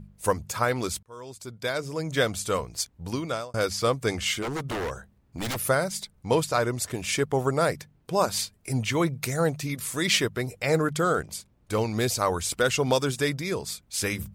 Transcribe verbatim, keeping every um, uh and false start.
From timeless pearls to dazzling gemstones, Blue Nile has something she'll adore. Need it fast? Most items can ship overnight. Plus, enjoy guaranteed free shipping and returns. Don't miss our special Mother's Day deals. Save